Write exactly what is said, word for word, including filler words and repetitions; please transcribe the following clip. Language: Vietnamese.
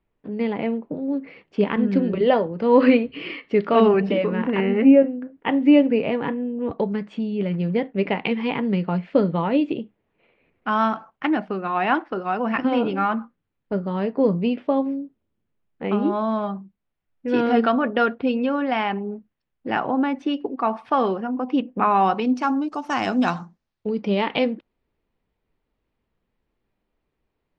Nên là em cũng chỉ ăn chung với Ừm. lẩu thôi. Chứ Ừ, còn chị để mà cũng ăn thế. riêng ăn riêng thì em ăn omachi là nhiều nhất, với cả em hay ăn mấy gói phở gói ấy chị. Ờ, ăn ở phở gói á, phở gói của hãng gì thì Ờ, ngon? phở gói của Vifong Ồ, ấy. chị thấy có Vâng. một đợt hình như là là Omachi cũng có phở xong có thịt bò ở bên trong ấy, có phải không nhở? Ui thế à, em